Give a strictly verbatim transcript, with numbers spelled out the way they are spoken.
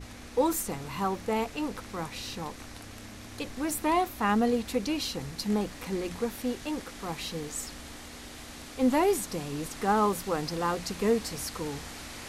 also held their ink brush shop. It was their family tradition to make calligraphy ink brushes. In those days, girls weren't allowed to go to school,